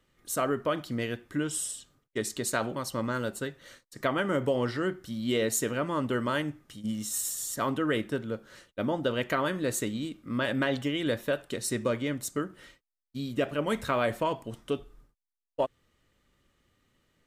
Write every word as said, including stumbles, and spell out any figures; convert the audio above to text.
Cyberpunk qui mérite plus que ce que ça vaut en ce moment, là, tu sais. C'est quand même un bon jeu, puis euh, c'est vraiment undermined, puis c'est underrated, là. Le monde devrait quand même l'essayer, ma- malgré le fait que c'est buggé un petit peu. Puis d'après moi, ils travaillent fort pour tout.